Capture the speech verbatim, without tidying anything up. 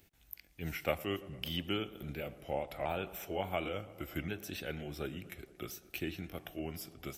Im Staffelgiebel in der Portalvorhalle befindet sich ein Mosaik des Kirchenpatrons des